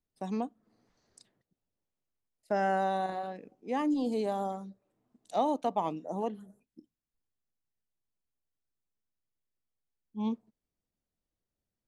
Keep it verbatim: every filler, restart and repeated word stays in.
فاهمة؟ ف يعني هي اه طبعا هو ال- مم.